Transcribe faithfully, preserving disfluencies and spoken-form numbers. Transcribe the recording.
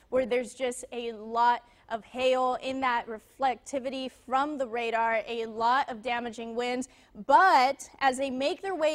where there's just a lot of hail in that reflectivity from the radar, a lot of damaging winds. But as they make their way